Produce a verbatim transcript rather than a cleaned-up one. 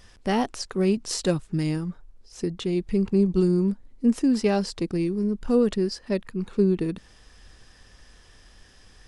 "That's great stuff, ma'am," said J. Pinkney Bloom enthusiastically when the poetess had concluded.